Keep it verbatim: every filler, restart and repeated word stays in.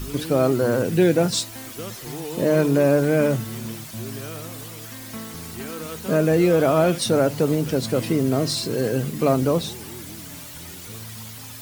som ska dödas eller eller göra allt så att de inte ska finnas bland oss.